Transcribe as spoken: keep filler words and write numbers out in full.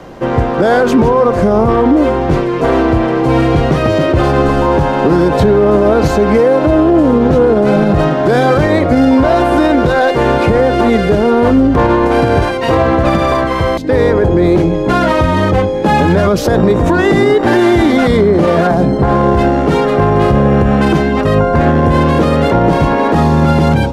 There's more to come. With the two of us together, there ain't nothing that can't be done. Stay with me and never set me free, dear.